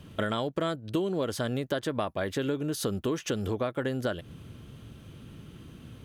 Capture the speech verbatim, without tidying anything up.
मरणा उपरांत दोन वर्सांनी ताच्या बापायचें लग्न संतोष चंधोकाकडेन जालें.